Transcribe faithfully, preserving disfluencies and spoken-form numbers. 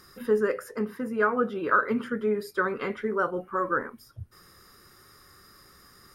physics, and physiology are introduced during entry-level programs.